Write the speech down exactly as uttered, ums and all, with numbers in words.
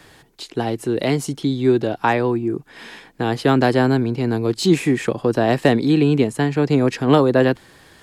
来自 N C T U 的 I O U。 那希望大家呢明天能够继续守候在 F M 一零一点三 收听由陈乐为大家